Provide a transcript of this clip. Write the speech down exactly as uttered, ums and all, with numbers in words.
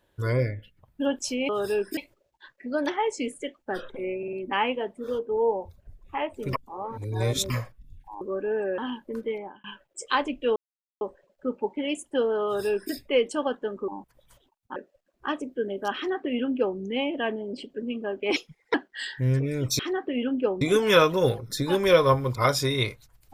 네. 그렇지. 그거를 그거는 할 수 있을 것 같아. 나이가 들어도 할 수 있는 거. 네. 그거를 아 근데 아, 아직도 그 버킷리스트를 그때 적었던 그 아, 아직도 내가 하나도 이런 게 없네라는 싶은 생각에 음, 하나도 이런 게 없네. 지금이라도 지금이라도 한번 다시